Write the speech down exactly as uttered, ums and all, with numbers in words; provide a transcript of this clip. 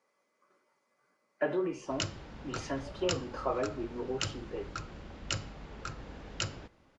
Adolescent, il s'inspire du travail de Noro Shimpei.